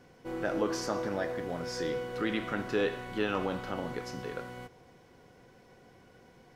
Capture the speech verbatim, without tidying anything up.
that looks something like we'd want to see. three D print it, get in a wind tunnel, and get some data.